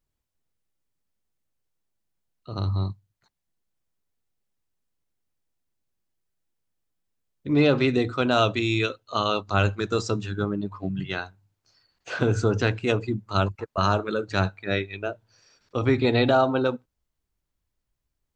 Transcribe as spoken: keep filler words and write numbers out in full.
हाँ हाँ। मैं अभी देखो ना, अभी अ, भारत में तो सब जगह मैंने घूम लिया है। तो सोचा कि अभी भारत के बाहर मतलब जाके आए है ना, तो अभी कनाडा मतलब